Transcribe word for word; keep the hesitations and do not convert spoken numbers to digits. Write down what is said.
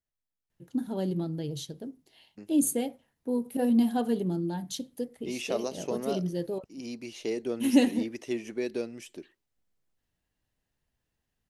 havalimanında yaşadım. Hı. Neyse bu Köhne havalimanından çıktık. İşte İnşallah e, sonra otelimize doğru. iyi bir şeye dönmüştür. iyi bir tecrübeye dönmüştür.